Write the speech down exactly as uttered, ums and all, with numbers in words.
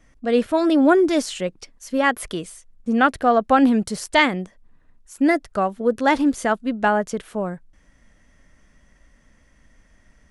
But if only one district, Sviatskis, did not call upon him to stand, Snetkov would let himself be balloted for.